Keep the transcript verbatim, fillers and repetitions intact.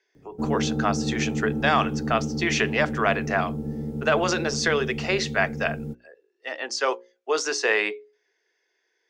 Well, of course, a constitution's written down. It's a constitution. You have to write it down. But that wasn't necessarily the case back then. And so was this a